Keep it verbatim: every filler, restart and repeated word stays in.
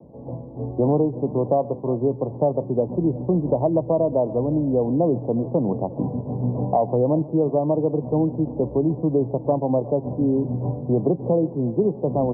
جمهور رئیس د دوتاب د پروژې پر سر د پیدا شوي ستونزې د حل لپاره د ارزونې یو نوی کمیسیون وټاکي او په یمن کې یو ځانمرګه برید کوونکي د پولیسو د استخدام په مرکز کې یې برید کړی چې پنځه ویشت کسان